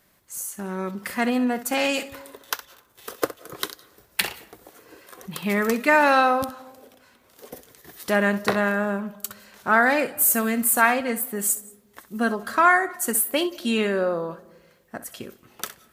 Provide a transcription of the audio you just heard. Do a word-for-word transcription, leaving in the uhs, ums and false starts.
So I'm cutting the tape. And here we go. Da-da-da-da. All right, so inside is this little card. It says thank you. That's cute.